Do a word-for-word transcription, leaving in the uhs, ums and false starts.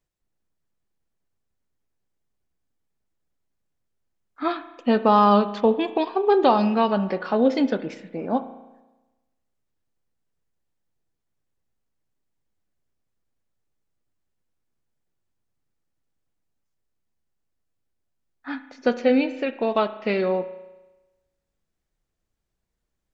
대박. 저 홍콩 한 번도 안 가봤는데 가보신 적 있으세요? 진짜 재밌을 것 같아요.